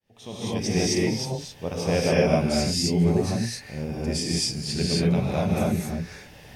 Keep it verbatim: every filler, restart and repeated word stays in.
Waar zij daar aan zien is. Het is een slimme dan